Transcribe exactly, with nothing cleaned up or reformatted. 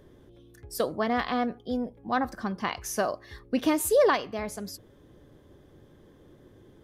So when I am in one of the contexts, so we can see like there are some